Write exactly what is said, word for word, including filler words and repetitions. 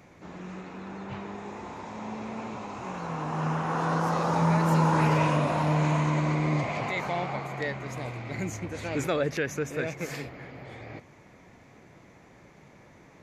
Tie kompakti, tie, tas nav tik benzīns. Tas nav E četrdesmit astoņi.